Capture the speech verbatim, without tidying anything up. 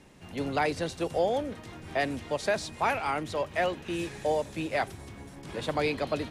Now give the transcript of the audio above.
yung license to own and possess firearms o L T O P F. Kaya siya maging kapalit